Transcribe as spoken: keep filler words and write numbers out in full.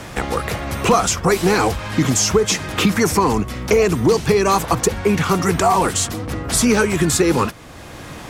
Network. Plus, right now, you can switch, keep your phone, and we'll pay it off up to eight hundred dollars. See how you can save on